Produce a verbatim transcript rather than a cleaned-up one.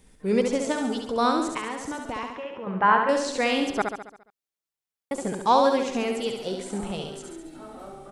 Rheumatism, weak lungs, asthma, backache, lumbago, strains, bronchitis, and all other transient aches and pains.